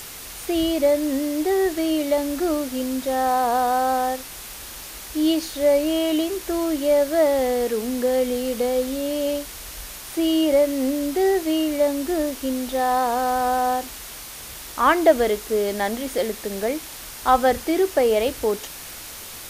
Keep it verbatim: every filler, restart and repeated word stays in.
சிறந்து விளங்குகின்றார். இஸ்ரவேலின் தூயவர் உங்களிடையே சிறந்து விளங்குகின்றார். ஆண்டவருக்கு நன்றி செலுத்துங்கள், அவர் திருப்பெயரை போற்று.